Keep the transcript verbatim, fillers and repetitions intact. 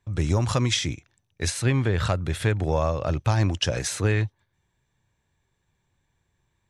ביום חמישי, עשרים ואחד בפברואר אלפיים ותשע עשרה,